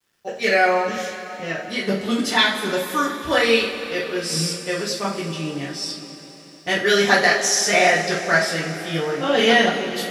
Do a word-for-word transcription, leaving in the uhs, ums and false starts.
You know, yeah. The blue tack for the fruit plate. It was mm-hmm. it was fucking genius. And it really had that sad, depressing feeling. Oh yeah.